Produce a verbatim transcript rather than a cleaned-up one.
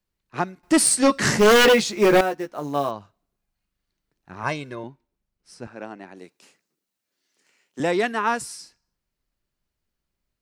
عم تسلك خارج إرادة الله، عينه سهرانة عليك. لا ينعس